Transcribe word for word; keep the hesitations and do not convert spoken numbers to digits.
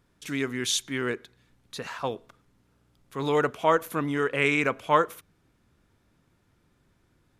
ministry of your Spirit to help. For Lord, apart from your aid, apart from